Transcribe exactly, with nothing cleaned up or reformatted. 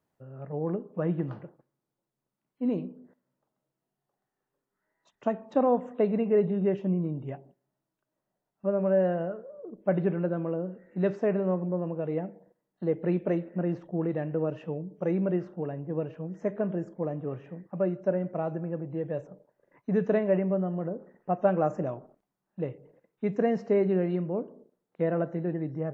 Role വഹിക്കുന്നുണ്ട്. ഇനി structure of technical education in India. അപ്പോൾ നമ്മൾ പഠിച്ചിട്ടുണ്ട്. നമ്മൾ ലെഫ്റ്റ് സൈഡിൽ നോക്കുമ്പോൾ നമുക്കറിയാം അല്ലേ, പ്രീ പ്രൈമറി സ്കൂൾ രണ്ട് വർഷവും പ്രൈമറി സ്കൂൾ അഞ്ച് വർഷവും സെക്കൻഡറി സ്കൂൾ അഞ്ച് വർഷവും. അപ്പോൾ ഇത്രയും പ്രാഥമിക വിദ്യാഭ്യാസം ഇത് ഇത്രയും കഴിയുമ്പോൾ നമ്മൾ പത്താം ക്ലാസ്സിലാവും അല്ലേ. ഇത്രയും സ്റ്റേജ് കഴിയുമ്പോൾ കേരളത്തിൽ ഒരു വിദ്യാ